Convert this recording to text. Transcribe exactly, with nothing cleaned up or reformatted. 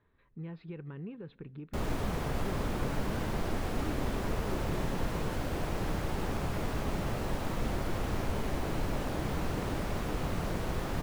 μιας Γερμανίδας πριγκίπισσας.